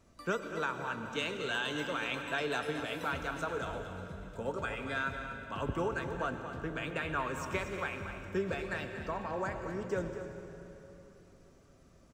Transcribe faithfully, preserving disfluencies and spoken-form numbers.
rất là hoành tráng lệ nha các bạn. Đây là phiên bản ba trăm sáu mươi độ của các bạn uh, bảo chúa này của mình, phiên bản Dino Escape các bạn. Phiên bản này có màu quát ở dưới chân,